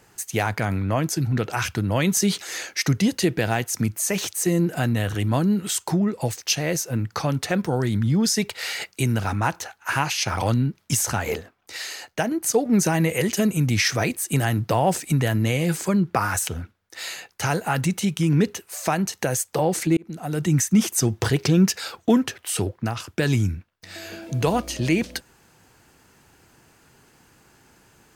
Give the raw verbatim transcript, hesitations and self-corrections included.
Jahrgang neunzehnhundertachtundneunzig, studierte bereits mit sechzehn an der Rimon School of Jazz and Contemporary Music in Ramat HaSharon, Israel. Dann zogen seine Eltern in die Schweiz in ein Dorf in der Nähe von Basel. Tal Aditi ging mit, fand das Dorfleben allerdings nicht so prickelnd und zog nach Berlin. Dort lebt